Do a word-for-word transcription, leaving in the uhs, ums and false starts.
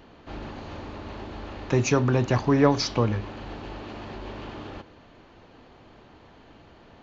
ты че блядь охуел что ли